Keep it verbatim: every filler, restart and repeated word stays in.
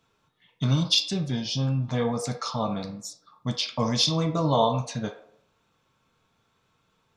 In each division there was a commons, which originally belonged to the